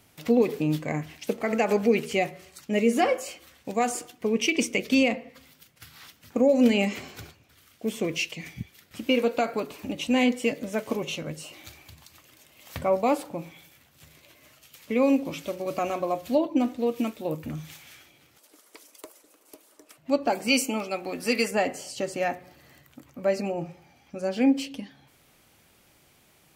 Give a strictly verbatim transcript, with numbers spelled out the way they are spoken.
плотненько, чтобы когда вы будете нарезать, у вас получились такие ровные кусочки. Теперь вот так вот начинаете закручивать колбаску, пленку, чтобы вот она была плотно, плотно, плотно. Вот так. Здесь нужно будет завязать. Сейчас я возьму зажимчики.